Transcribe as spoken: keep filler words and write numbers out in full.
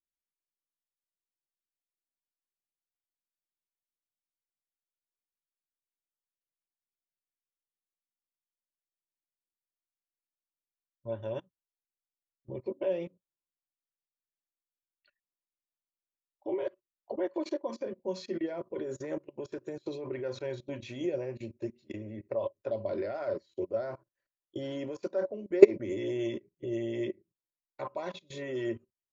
Aham. Muito bem. Como é como é que você consegue conciliar, por exemplo, você tem suas obrigações do dia, né, de ter que ir pra trabalhar, estudar, e você tá com um baby, e e a parte de